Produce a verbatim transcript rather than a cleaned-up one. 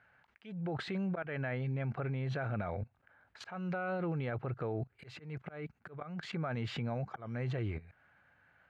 Kickboxing बादायनाय नेमफोरनि जाहोनाव Sanda रौनियाफोरखौ एसेनिफ्राय गोबां सिमानि सिङाव खालामनाय जायो।